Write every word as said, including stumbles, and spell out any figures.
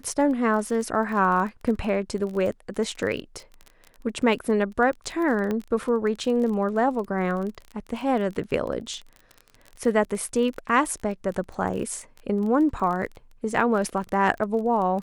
stone houses are high compared to the width of the street, which makes an abrupt turn before reaching the more level ground at the head of the village, so that the steep aspect of the place in one part is almost like that of a wall.